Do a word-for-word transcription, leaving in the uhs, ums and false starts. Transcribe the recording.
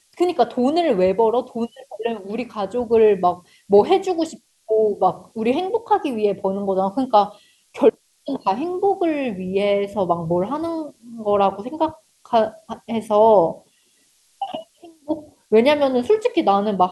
그니까 돈을 왜 벌어? 돈을 벌려면 우리 가족을 막 뭐 해주고 싶고 막 우리 행복하기 위해 버는 거잖아. 그러니까 결국은 다 행복을 위해서 막 뭘 하는 거라고 생각해서 행복? 왜냐면은 솔직히 나는 막